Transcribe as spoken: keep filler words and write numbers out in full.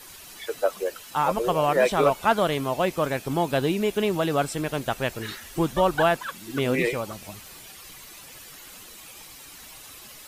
اما قبارده شلاقه داریم آقای کارگر که ما گدایی میکنیم ولی ورزش میکنیم تقویه کنیم. فوتبال باید معیاری شود افغان.